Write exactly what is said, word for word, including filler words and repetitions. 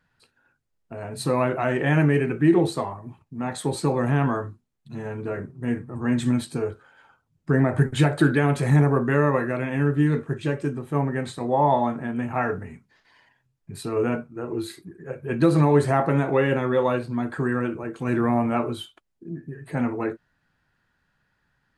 And so I, I animated a Beatles song, Maxwell Silver Hammer, and I made arrangements to bring my projector down to Hanna-Barbera. I got an interview and projected the film against the wall, and, and they hired me. And so that that was, it doesn't always happen that way. And I realized in my career, like later on, that was kind of like